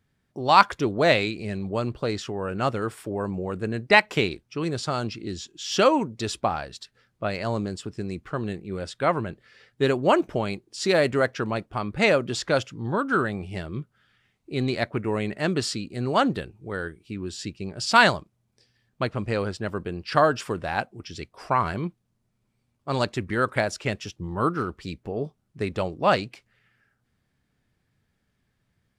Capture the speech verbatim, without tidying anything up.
locked away in one place or another for more than a decade. Julian Assange is so despised by elements within the permanent U S government that at one point, C I A Director Mike Pompeo discussed murdering him in the Ecuadorian embassy in London, where he was seeking asylum. Mike Pompeo has never been charged for that, which is a crime. Unelected bureaucrats can't just murder people they don't like.